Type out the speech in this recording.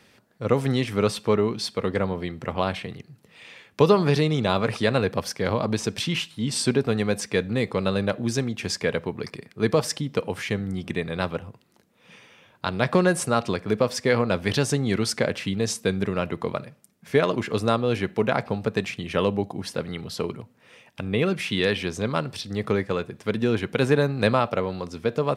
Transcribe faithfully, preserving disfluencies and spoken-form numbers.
rovněž v rozporu s programovým prohlášením. Potom veřejný návrh Jana Lipavského, aby se příští sudetoněmecké dny konaly na území České republiky. Lipavský to ovšem nikdy nenavrhl. A nakonec nátlak Lipavského na vyřazení Ruska a Číny z tendru na Dukovany. Fiala už oznámil, že podá kompetenční žalobu k ústavnímu soudu. A nejlepší je, že Zeman před několika lety tvrdil, že prezident nemá pravomoc vetovat